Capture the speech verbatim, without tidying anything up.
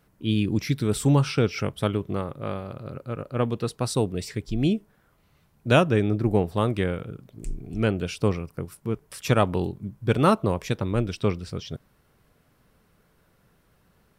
И учитывая сумасшедшую абсолютно э, работоспособность Хакими, да, да и на другом фланге Мендеш тоже, как, вчера был Бернат, но вообще там Мендеш тоже достаточно